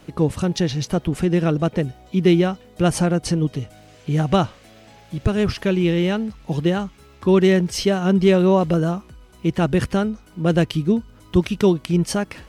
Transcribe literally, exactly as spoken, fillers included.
eko frantses estatu federal baten ideia plazaratzen dute. Ea ba, Ipar Euskal Herrian ordea koherentzia handiagoa bada eta bertan badakigu tokiko ekintzak